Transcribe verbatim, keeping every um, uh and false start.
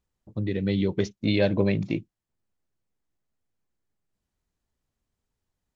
approfondire meglio questi argomenti.